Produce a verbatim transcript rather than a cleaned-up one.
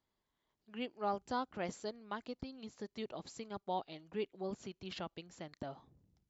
Gibraltar Crescent Marketing Institute of Singapore and Great World City Shopping Centre